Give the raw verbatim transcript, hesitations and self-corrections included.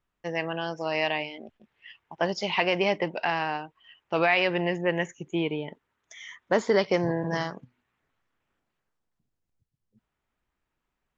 زي ما انا صغيرة يعني. ما اعتقدش الحاجة دي هتبقى طبيعية بالنسبة لناس كتير يعني. بس لكن